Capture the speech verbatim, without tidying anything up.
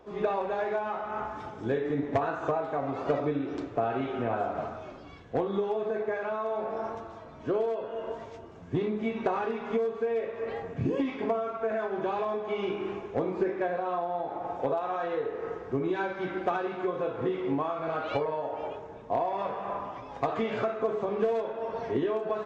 सीधा हो जाएगा, लेकिन पांच साल का मुस्तकबिल तारीख में आया था। उन लोगों से कह रहा हूं जो दिन की तारीखियों से भीख मांगते हैं उजालों की, उनसे कह रहा हूं खुदारा ये दुनिया की तारीखियों से भीख मांगना छोड़ो और हकीकत को समझो। ये बस